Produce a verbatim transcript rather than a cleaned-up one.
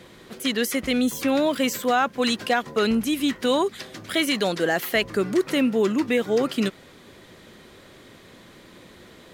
Partie de cette émission reçoit Polycarpe Ndivito, président de la F E C Butembo Lubero, qui nous